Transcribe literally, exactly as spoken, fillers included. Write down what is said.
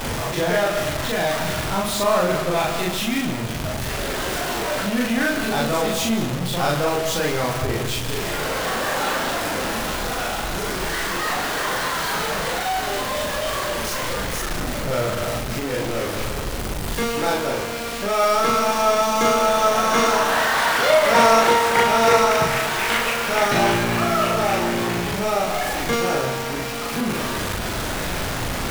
Jack, Jack, I'm sorry, but it's you. You're, you're, I don't, it's you. I don't sing on pitch. Uh, give me a note. My note. Uh,